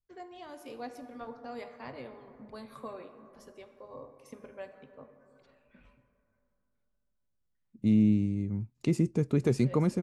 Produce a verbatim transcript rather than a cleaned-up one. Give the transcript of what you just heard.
Entretenido, sí, igual siempre me ha gustado viajar, es un, un buen hobby, un pasatiempo que siempre practico. ¿Y qué hiciste? ¿Estuviste cinco Pero sí. meses?